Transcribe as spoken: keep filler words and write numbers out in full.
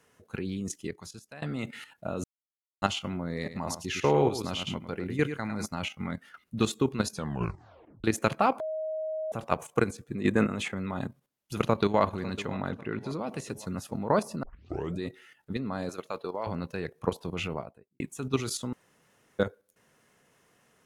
українській екосистемі з нашими маски-шоу, з нашими перевірками, з нашими доступностями. Стартап, стартап, в принципі, єдине, на що він має звертати увагу і на чому має пріоритизуватися, це на своєму рості, насправді він має звертати увагу на те, як просто виживати. І це дуже сумно.